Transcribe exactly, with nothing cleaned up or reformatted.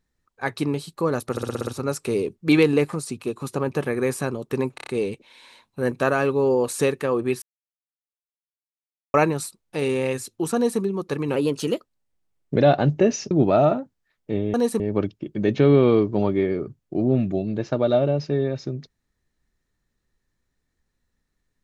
Aquí en México, las per- personas que viven lejos y que justamente regresan o tienen que rentar algo cerca o vivir foráneos, eh, es- usan ese mismo término ahí en Chile. Mira, antes se ocupaba, eh, Usan ese- eh, porque de hecho como que hubo un boom de esa palabra hace, hace un